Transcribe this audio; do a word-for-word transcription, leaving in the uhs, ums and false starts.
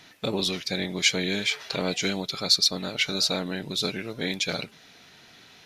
و بزرگترین گشایش، توجه متخصصان ارشد سرمایه‌گذاری را به این جلب